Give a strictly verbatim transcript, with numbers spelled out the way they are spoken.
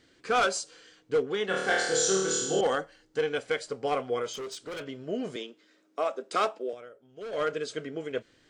because the wind affects the surface more than it affects the bottom water. So it's going to be moving out the top water more than it's going to be moving the